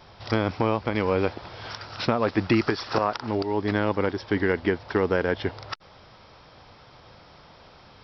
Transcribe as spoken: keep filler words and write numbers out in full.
Uh, well, anyway, it's not like the deepest thought in the world, you know, but I just figured I'd give throw that at you.